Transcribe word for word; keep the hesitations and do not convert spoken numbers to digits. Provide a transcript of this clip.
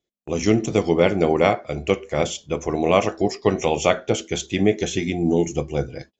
La Junta de Govern haurà, en tot cas, de formular recurs contra els actes que estime que siguin nuls de ple dret.